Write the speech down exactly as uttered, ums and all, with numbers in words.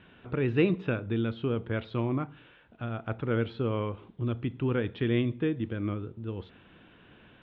presenza della sua persona uh, attraverso una pittura eccellente di Bernardo